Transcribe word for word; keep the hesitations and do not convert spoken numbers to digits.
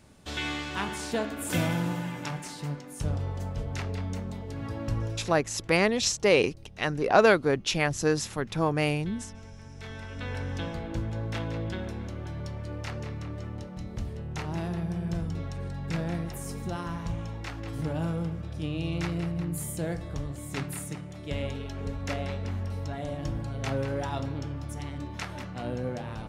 Like Spanish steak and the other good chances for ptomaines, birds fly, broken in circles. It's a game they play around and around.